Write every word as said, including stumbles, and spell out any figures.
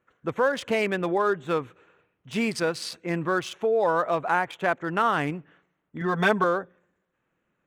The first came in the words of Jesus in verse four of Acts chapter nine. You remember